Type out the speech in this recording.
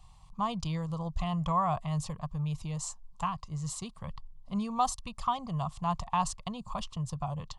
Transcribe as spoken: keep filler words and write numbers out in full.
"My dear little Pandora," answered Epimetheus, "that is a secret, and you must be kind enough not to ask any questions about it